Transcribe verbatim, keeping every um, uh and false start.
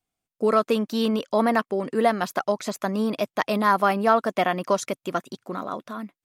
Kurotin kiinni omenapuun ylemmästä oksasta niin, että enää vain jalkateräni koskettivat ikkunalautaan.